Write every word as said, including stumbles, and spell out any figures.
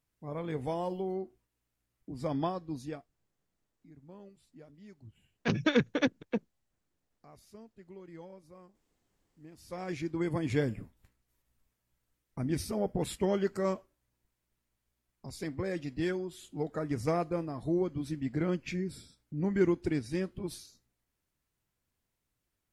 para levá-lo, os amados e a... irmãos e amigos, a santa e gloriosa mensagem do Evangelho. A missão apostólica Assembleia de Deus, localizada na Rua dos Imigrantes, número trezentos